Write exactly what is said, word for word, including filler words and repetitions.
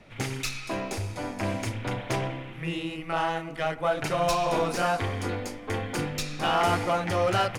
Mi manca qualcosa, ma quando la